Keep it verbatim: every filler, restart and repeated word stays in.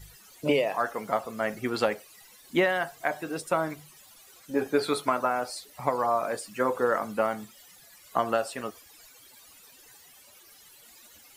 yeah. Arkham Gotham Knight, he was like, yeah, after this time, this, this was my last hurrah as the Joker, I'm done. Unless, you know,